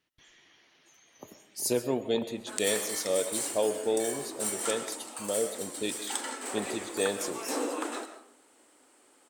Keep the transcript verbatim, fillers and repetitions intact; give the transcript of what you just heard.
Several vintage dance societies hold balls and events to promote and teach vintage dances.